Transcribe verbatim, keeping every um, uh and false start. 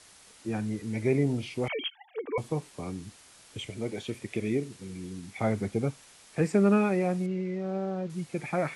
يعني مجالي مش وحش ف مش محتاج أشفت كارير حاجة زي كده، بحيث إن أنا يعني آه، دي كانت حاجة